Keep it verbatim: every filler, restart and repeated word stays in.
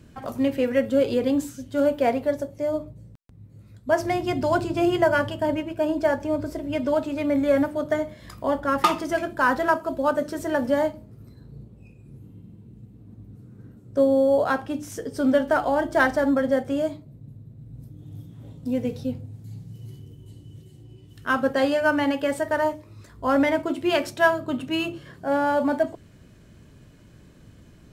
आप अपने फेवरेट जो है इयररिंग्स जो है कैरी कर सकते हो। बस मैं ये दो चीज़ें ही लगा के कभी भी कहीं जाती हूँ तो सिर्फ ये दो चीज़ें मेरे लिए एनफ होता है। और काफ़ी अच्छे से अगर काजल आपका बहुत अच्छे से लग जाए तो आपकी सुंदरता और चार चांद बढ़ जाती है। ये देखिए, आप बताइएगा मैंने कैसा करा है। और मैंने कुछ भी एक्स्ट्रा कुछ भी आ, मतलब